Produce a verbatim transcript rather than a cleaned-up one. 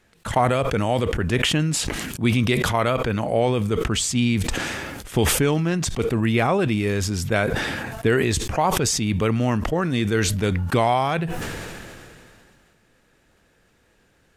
caught up in all the predictions. We can get caught up in all of the perceived fulfillment. But the reality is, is that there is prophecy, but more importantly, there's the God